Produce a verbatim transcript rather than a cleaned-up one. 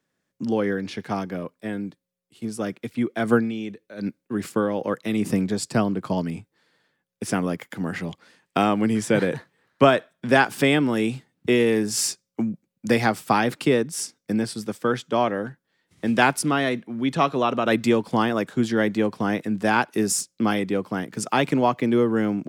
lawyer in Chicago. And he's like, if you ever need a referral or anything, just tell him to call me. It sounded like a commercial um, when he said it. But that family is, they have five kids, and this was the first daughter. And that's my, we talk a lot about ideal client, like who's your ideal client? And that is my ideal client. Because I can walk into a room